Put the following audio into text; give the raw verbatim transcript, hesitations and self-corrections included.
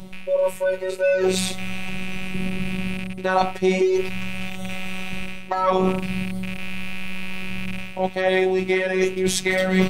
What the freak is this? Is that a pig? Bro. Okay, we get it, you're scary.